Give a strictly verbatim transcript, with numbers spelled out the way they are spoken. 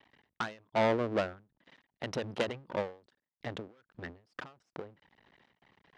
I am all alone, and am getting old, and a workman is costly.